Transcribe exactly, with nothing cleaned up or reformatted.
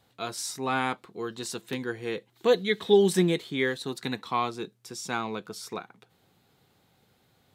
a slap or just a finger hit, but you're closing it here, so it's going to cause it to sound like a slap.